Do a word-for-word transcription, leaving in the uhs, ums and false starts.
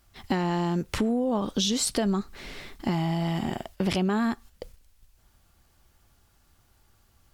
euh, pour justement euh, vraiment